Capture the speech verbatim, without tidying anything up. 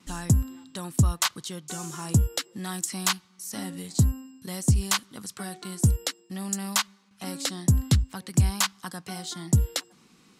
type. Don't fuck with your dumb hype. nineteen, savage. Last year, that was practice. New, new, action. Fuck the game, I got passion.